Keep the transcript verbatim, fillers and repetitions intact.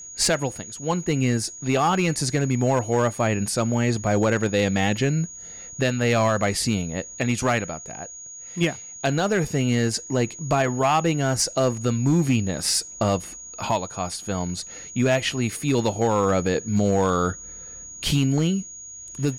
several things. One thing is the audience is going to be more horrified in some ways by whatever they imagine than they are by seeing it, and he's right about that. Yeah. Another thing is, like, by robbing us of the moviness of Holocaust films, you actually feel the horror of it more keenly. The